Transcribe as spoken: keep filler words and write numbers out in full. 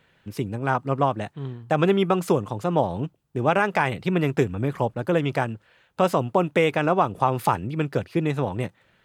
สิ่งทั้งรอบๆแล้วแต่มันจะมีบางส่วนของสมองหรือว่าร่างกายเนี่ยที่มันยังตื่นมาไม่ครบแล้วก็เลยมีการผสมปนเปกันระหว่างความฝันที่มันเกิดขึ้นในสมองเนี่ย